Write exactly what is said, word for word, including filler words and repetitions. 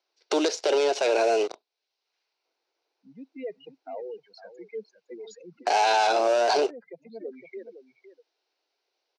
tú les terminas agradando. Yo estoy aquí hasta ocho, o sea, así que... Ah, es que así me lo dijeron.